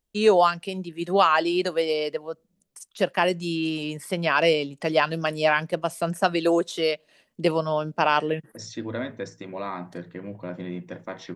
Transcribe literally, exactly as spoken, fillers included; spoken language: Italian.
Io o anche individuali, dove devo c cercare di insegnare l'italiano in maniera anche abbastanza veloce, devono impararlo in Sicuramente è stimolante, perché comunque alla fine ti interfacci